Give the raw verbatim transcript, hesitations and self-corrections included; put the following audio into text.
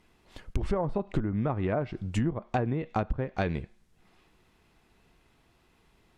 pour faire en sorte que le mariage dure année après année.